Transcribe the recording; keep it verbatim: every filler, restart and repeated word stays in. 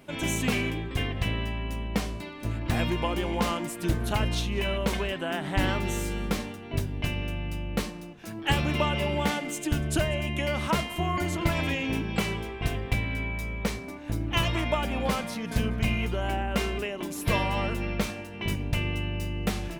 To see. Everybody wants to touch you with their hands. Everybody wants to take a hug for his living. Everybody wants you to be that little star.